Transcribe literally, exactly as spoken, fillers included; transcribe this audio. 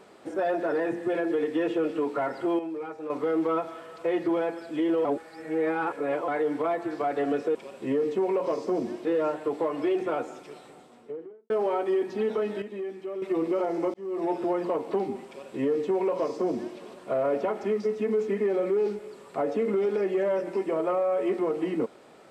Sent an S P L M delegation to Khartoum last November. Edward Lino are invited by the message there to convince us.